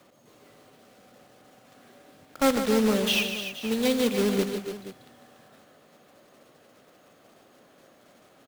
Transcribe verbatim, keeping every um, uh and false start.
Как думаешь, меня не любит?